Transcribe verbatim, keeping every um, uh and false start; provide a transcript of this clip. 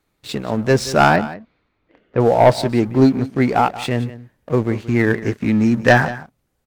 On this side. There will also be a gluten-free option over here if you need that.